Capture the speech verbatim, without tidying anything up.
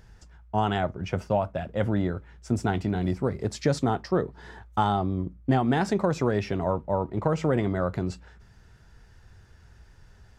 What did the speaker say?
on average, have thought that every year since nineteen ninety-three. It's just not true. Um, now, mass incarceration, or, or incarcerating Americans